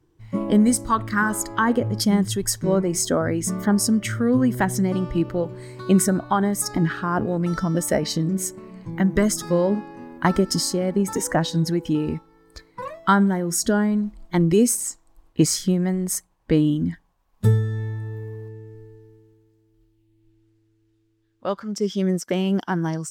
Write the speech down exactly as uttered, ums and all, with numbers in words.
In this podcast, I get the chance to explore these stories from some truly fascinating people in some honest and heartwarming conversations. And best of all, I get to share these discussions with you. I'm Lael Stone, and this is Humans Being. Welcome to Humans Being. I'm Lael